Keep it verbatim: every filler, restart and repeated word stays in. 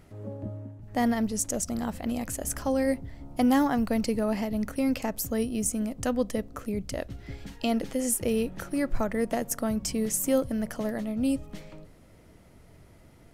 Then I'm just dusting off any excess color, and now I'm going to go ahead and clear encapsulate using Double Dip Clear Dip. And this is a clear powder that's going to seal in the color underneath.